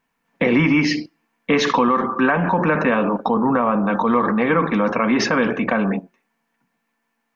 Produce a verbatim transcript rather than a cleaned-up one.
El iris es color blanco plateado con una banda color negro que lo atraviesa verticalmente.